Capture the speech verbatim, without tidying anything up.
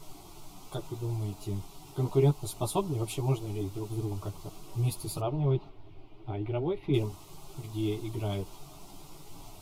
Как вы думаете, конкурентоспособны? Вообще можно ли друг с другом как-то вместе сравнивать? А игровой фильм, где играет